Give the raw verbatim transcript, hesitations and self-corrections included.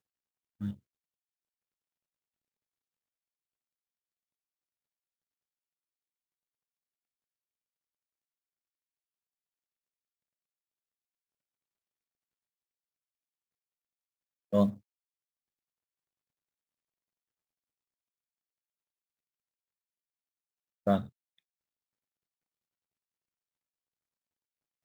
إمم. آه. فعلًا.